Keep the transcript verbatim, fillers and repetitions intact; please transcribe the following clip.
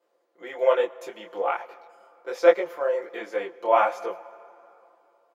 we want it to be black. The second frame is a blast of